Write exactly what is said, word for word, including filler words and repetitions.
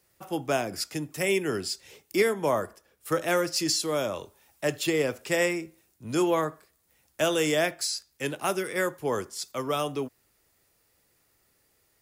duffel bags, containers earmarked for Eretz Yisrael at J F K, Newark, L A X, and other airports around the world.